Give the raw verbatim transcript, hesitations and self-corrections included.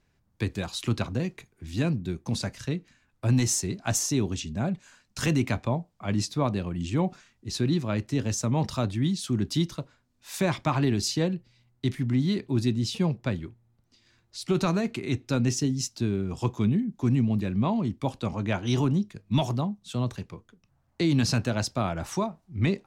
Peter Sloterdijk vient de consacrer un essai assez original, très décapant, à l'histoire des religions, et ce livre a été récemment traduit sous le titre « Faire parler le ciel » et publié aux éditions Payot. Sloterdijk est un essayiste reconnu, connu mondialement. Il porte un regard ironique, mordant sur notre époque. Et il ne s'intéresse pas à la foi, mais